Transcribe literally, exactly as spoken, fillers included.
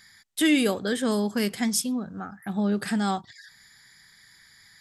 就是有的时候会看新闻嘛，然后我又看到